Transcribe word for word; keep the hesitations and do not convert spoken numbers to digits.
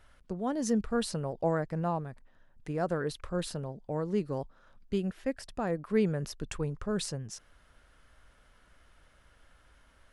The one is impersonal or economic, the other is personal or legal, being fixed by agreements between persons.